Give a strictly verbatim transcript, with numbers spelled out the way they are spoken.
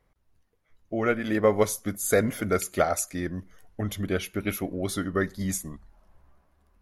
Oder die Leberwurst mit Senf in das Glas geben und mit der Spirituose übergießen.